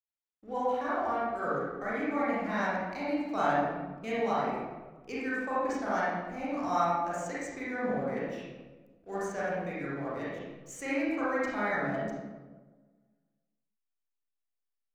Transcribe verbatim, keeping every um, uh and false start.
Well, how on earth are you going to have any fun in life if you're focused on paying off a six figure mortgage or seven figure mortgage, saving for retirement,